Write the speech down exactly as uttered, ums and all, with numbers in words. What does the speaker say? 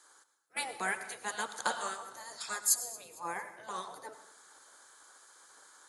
Greenberg developed along the Hudson River along the